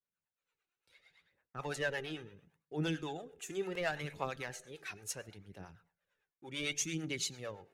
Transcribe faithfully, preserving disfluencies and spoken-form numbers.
아버지 하나님, 오늘도 주님 은혜 안에 거하게 하시니 감사드립니다. 우리의 주인 되시며